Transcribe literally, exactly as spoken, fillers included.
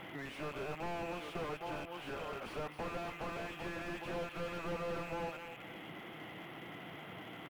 میشد امام ساجد کرد، اصلا بلند بلند گریه کردن برای ما.